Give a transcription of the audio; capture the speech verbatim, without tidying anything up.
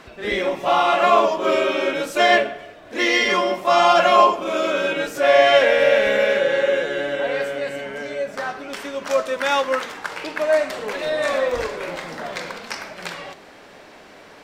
Triomfar over de ster, triomfar over de ster. Esse mesmo dia já tudo sido Porto e Melbourne, tudo para dentro.